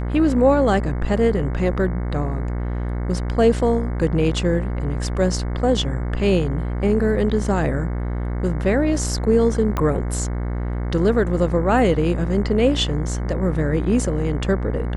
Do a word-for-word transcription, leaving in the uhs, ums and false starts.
He was more like a petted and pampered dog, was playful, good-natured, and expressed pleasure, pain, anger, and desire with various squeals and grunts, delivered with a variety of intonations that were very easily interpreted.